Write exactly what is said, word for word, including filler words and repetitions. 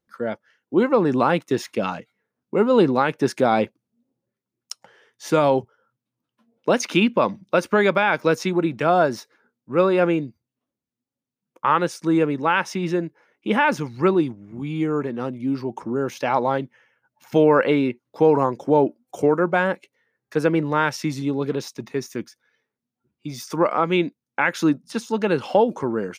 crap. We really like this guy. We really like this guy. So let's keep him. Let's bring him back. Let's see what he does. Really, I mean, honestly, I mean, last season, he has a really weird and unusual career stat line for a quote-unquote quarterback. Because, I mean, last season, you look at his statistics. He's, thro- I mean, actually, just look at his whole career.